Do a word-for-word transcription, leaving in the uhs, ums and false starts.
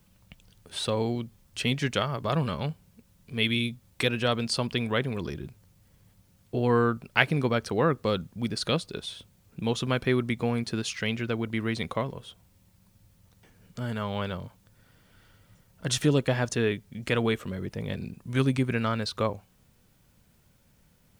So change your job. I don't know. Maybe get a job in something writing related. Or I can go back to work, but we discussed this. Most of my pay would be going to the stranger that would be raising Carlos. I know, I know. I just feel like I have to get away from everything and really give it an honest go.